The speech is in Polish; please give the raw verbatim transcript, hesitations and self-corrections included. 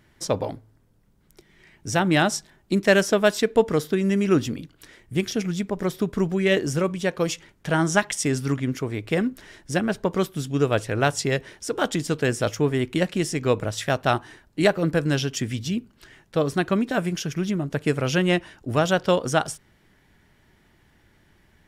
sobą, zamiast interesować się po prostu innymi ludźmi. Większość ludzi po prostu próbuje zrobić jakąś transakcję z drugim człowiekiem, zamiast po prostu zbudować relacje, zobaczyć, co to jest za człowiek, jaki jest jego obraz świata, jak on pewne rzeczy widzi. To znakomita większość ludzi, mam takie wrażenie, uważa to za